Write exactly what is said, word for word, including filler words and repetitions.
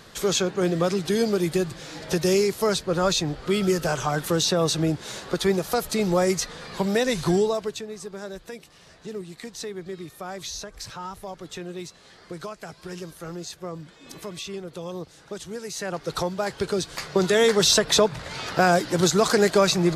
For it round the middle, doing what he did today first, but Ocean, we made that hard for ourselves. I mean, between the fifteen wides, how many goal opportunities have we had? I think, you know, you could say with maybe five, six half opportunities. We got that brilliant finish from from Shane O'Donnell, which really set up the comeback, because when Derry were six up, uh, it was looking like Ocean.